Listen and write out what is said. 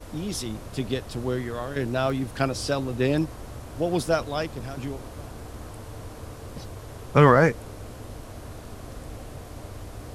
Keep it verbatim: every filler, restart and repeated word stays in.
easy to get to where you are, and now you've kind of settled in. What was that like, and how'd you? All right.